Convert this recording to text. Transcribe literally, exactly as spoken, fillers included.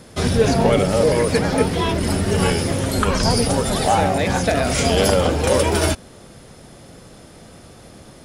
It's quite a hobby. I mean, it's a lifestyle. Yeah.